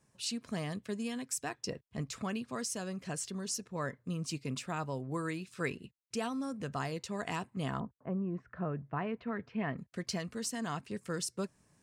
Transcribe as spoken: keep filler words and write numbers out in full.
You plan for the unexpected, and twenty-four seven customer support means you can travel worry-free. Download the Viator app now and use code Viator ten for ten percent off your first book.